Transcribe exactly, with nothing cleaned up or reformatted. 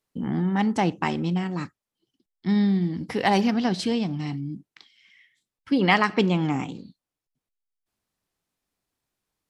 มั่นใจไปไม่น่ารักอืมคืออะไรที่ทำให้เราเชื่ออย่างนั้นผู้หญิงน่ารักเป็นยังไง